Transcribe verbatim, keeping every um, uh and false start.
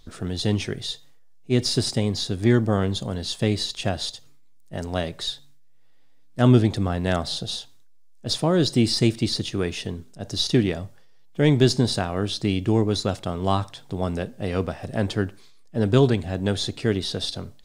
from his injuries. He had sustained severe burns on his face, chest, and legs. Now moving to my analysis. As far as the safety situation at the studio, during business hours, the door was left unlocked, the one that Aoba had entered, and the building had no security system,